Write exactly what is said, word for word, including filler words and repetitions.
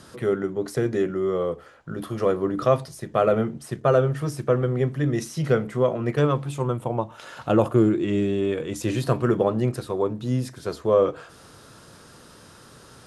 que le Boxed et le, euh, le truc genre Evolucraft, c'est pas la même, c'est pas la même chose, c'est pas le même gameplay, mais si quand même, tu vois, on est quand même un peu sur le même format. Alors que, et, et c'est juste un peu le branding, que ça soit One Piece, que ça soit